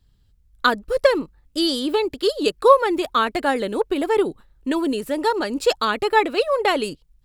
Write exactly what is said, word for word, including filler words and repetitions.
అద్భుతం! ఈ ఈవెంట్కి ఎక్కువ మంది ఆటగాళ్లను పిలవరు. నువ్వు నిజంగా మంచి ఆటగాడివై ఉండాలి!